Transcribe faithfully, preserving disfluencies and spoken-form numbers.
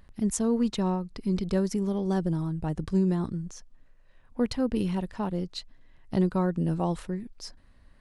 And so we jogged into dozy little Lebanon by the Blue Mountains, where Toby had a cottage and a garden of all fruits.